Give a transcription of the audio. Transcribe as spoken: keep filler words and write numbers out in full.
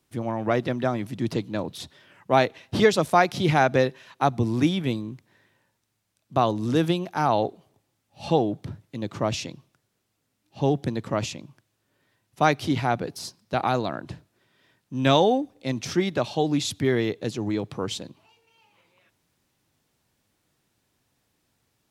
if you want to write them down, if you do take notes, right? Here's a five key habit of believing about living out hope in the crushing. Hope in the crushing. Five key habits that I learned. Know and treat the Holy Spirit as a real person.